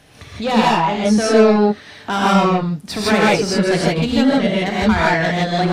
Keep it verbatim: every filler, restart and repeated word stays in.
Yeah, yeah and, and so um, to write, so there's like a kingdom and an empire, and then like